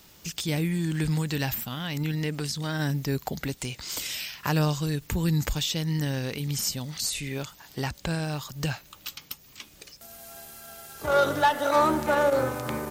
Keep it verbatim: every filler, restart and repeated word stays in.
qui a eu le mot de la fin et nul n'est besoin de compléter. Alors, pour une prochaine émission sur la peur de... Peur de la grande peur.